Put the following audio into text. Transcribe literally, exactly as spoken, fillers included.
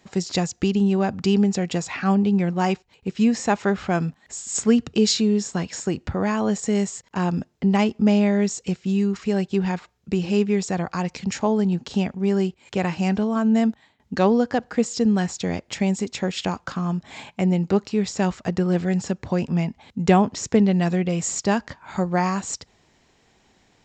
if it's just beating you up, demons are just hounding your life. If you suffer from sleep issues like sleep paralysis, um, nightmares, if you feel like you have behaviors that are out of control and you can't really get a handle on them, go look up Kristen Lester at transit church dot com and then book yourself a deliverance appointment. Don't spend another day stuck, harassed,